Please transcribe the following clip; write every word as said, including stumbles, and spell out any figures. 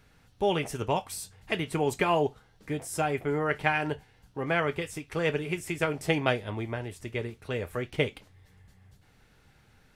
Ball into the box, headed towards goal. Good save by Huracan. Romero gets it clear, but it hits his own teammate, and we managed to get it clear. Free kick.